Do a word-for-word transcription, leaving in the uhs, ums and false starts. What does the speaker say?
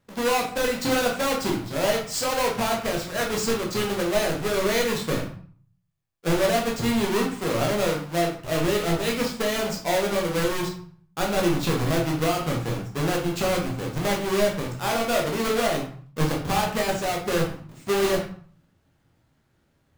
through all thirty-two N F L teams, all right? Solo podcast for every single team in the land. You're a Raiders fan. Or whatever team you root for. I don't know, like, are, are Vegas fans all in on the Raiders? I'm not even sure. They might be Bronco fans. They might be Charger fans. They might be Ram fans. I don't know. But either way, there's a podcast out there for you.